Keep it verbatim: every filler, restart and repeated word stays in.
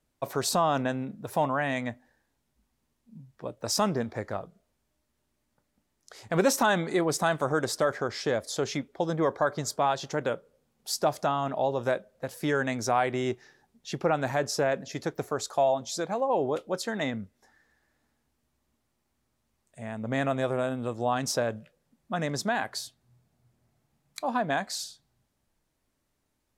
of her son, and the phone rang, but the son didn't pick up. And by this time, it was time for her to start her shift. So she pulled into her parking spot. She tried to stuff down all of that, that fear and anxiety. She put on the headset, and she took the first call, and she said, "Hello, what, what's your name?" And the man on the other end of the line said, "My name is Max." "Oh, hi, Max.